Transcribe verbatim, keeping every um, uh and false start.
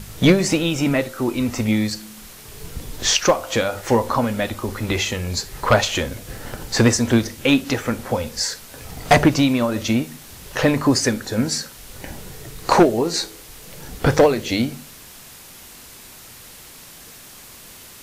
Use the Easy Medical Interviews structure for a common medical conditions question. So this includes eight different points: epidemiology, clinical symptoms, cause, pathology,